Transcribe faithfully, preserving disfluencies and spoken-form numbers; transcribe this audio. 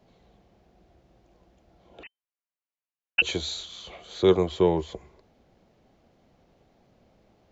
с сырным соусом.